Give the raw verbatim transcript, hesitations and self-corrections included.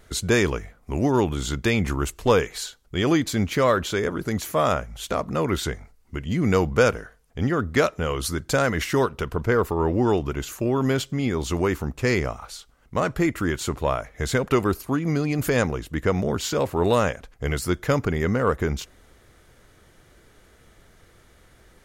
Daily, the world is a dangerous place. The elites in charge say everything's fine, stop noticing. But you know better. And your gut knows that time is short to prepare for a world that is four missed meals away from chaos. My Patriot Supply has helped over three million families become more self-reliant and is the company Americans